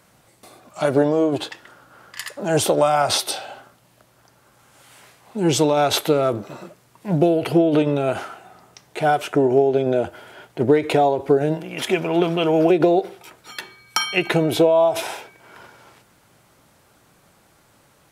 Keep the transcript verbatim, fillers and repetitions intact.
I've removed, there's the last, there's the last uh, bolt holding the cap screw holding the, the brake caliper in. You just give it a little bit of a wiggle, it comes off.